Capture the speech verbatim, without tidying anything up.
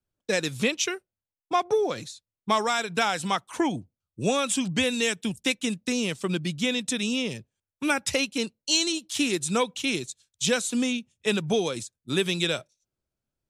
that adventure, my boys, my ride or dies, my crew, ones who've been there through thick and thin from the beginning to the end. I'm not taking any kids, no kids, just me and the boys living it up.